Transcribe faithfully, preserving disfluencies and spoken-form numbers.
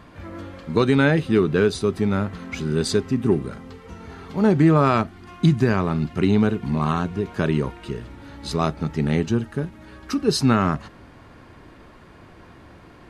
Godina je hiljadu devetsto šezdeset druga. Ona je bila idealan primjer mlade Karioke, zlatna tinejdžerka, čudesna